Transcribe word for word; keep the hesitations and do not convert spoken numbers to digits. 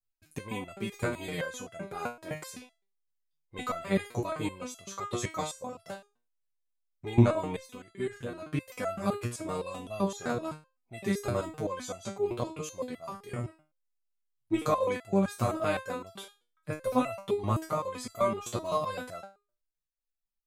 Yritti Miina pitkän hiljaisuuden päätteeksi. Mikan hehkuva innostus katosi kasvoilta. Minna onnistui yhdellä pitkään harkitsemallaan lauseella nitistämään puolisonsa kuntoutusmotivaation. Mika oli puolestaan ajatellut, että varattu matka olisi kannustavaa ajatella.